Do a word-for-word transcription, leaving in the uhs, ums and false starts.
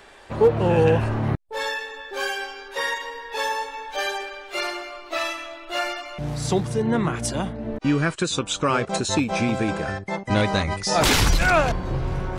Uh-oh. Something the matter? You have to subscribe to C G Vega. No thanks.